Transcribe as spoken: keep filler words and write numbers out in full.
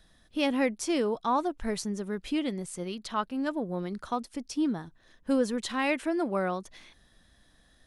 He had heard, too, all the persons of repute in the city talking of a woman called Fatima, who was retired from the world